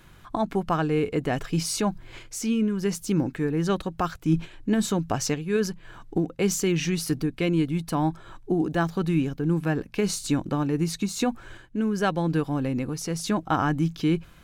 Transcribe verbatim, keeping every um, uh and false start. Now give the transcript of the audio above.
En pourparlers d'attrition, si nous estimons que les autres parties ne sont pas sérieuses ou essaient juste de gagner du temps ou d'introduire de nouvelles questions dans les discussions, nous abandonnerons les négociations, a indiqué